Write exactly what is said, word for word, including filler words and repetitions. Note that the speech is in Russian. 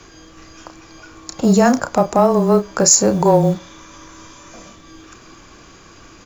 янг попал в кс гоу